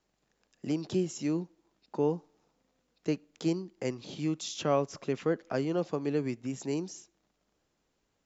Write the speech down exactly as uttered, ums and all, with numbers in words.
Lim Kay Siu Ko Teck Kin and Hugh Charles Clifford are you not familiar with these names